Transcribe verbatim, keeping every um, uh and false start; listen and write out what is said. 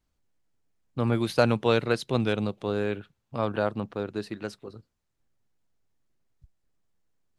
No me gusta no poder responder, no poder hablar, no poder decir las cosas.